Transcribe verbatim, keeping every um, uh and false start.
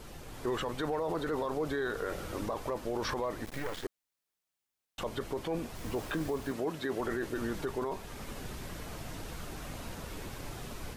এবং সবচেয়ে বড় আমার যেটা গর্ব যে বাঁকুড়া পৌরসভার ইতিহাসে সবচেয়ে প্রথম দক্ষিণপন্থী ভোট, যে ভোটের বিরুদ্ধে কোনো